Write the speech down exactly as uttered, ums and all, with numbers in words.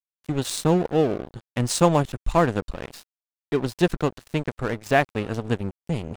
She was so old, and so much a part of the place, it was difficult to think of her exactly as a living thing.